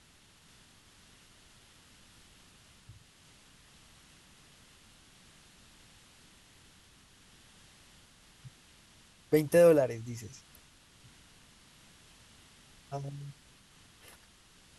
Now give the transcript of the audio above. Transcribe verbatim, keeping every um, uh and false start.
Veinte dólares, dices. Ah,